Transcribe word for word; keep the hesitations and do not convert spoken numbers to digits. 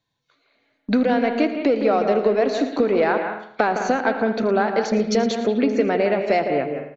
Durant aquest període el govern sud-coreà passa a controlar els mitjans públics de manera fèrria.